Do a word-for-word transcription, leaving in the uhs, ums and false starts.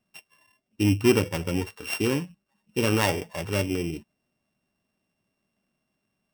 Pintura per demostració era nou al Regne Unit.